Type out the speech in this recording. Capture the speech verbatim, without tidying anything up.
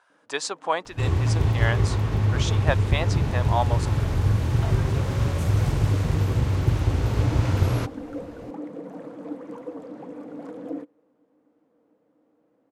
disappointed in his appearance, for she had fancied him almost